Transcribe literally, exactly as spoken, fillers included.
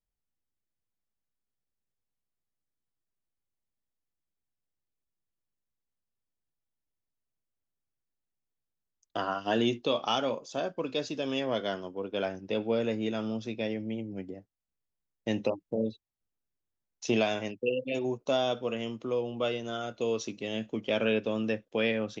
Ah, listo. Aro, ¿sabes por qué así también es bacano? Porque la gente puede elegir la música ellos mismos ya. Entonces, si la gente le gusta, por ejemplo, un vallenato, o si quieren escuchar reggaetón después, o si